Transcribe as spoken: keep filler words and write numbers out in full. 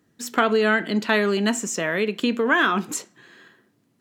probably aren't entirely necessary to keep around.